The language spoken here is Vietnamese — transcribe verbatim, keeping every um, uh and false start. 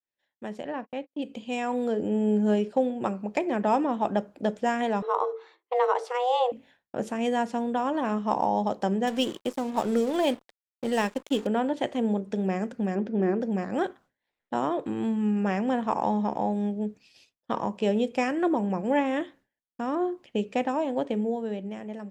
Mà sẽ là cái thịt heo người người không bằng một cách nào đó mà họ đập đập ra hay là họ hay là họ xay ấy, họ xay ra xong đó là họ họ tẩm gia vị, cái xong họ nướng lên, nên là cái thịt của nó nó sẽ thành một từng máng, từng máng, từng máng, từng máng á. Đó, ừm, máng mà họ họ họ, kiểu như, cán nó mỏng mỏng ra á. Đó, thì cái đó em có thể mua về Việt Nam để làm